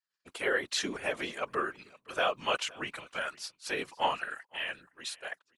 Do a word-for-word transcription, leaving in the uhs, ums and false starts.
and carry too heavy a burden without much recompense save honor and respect.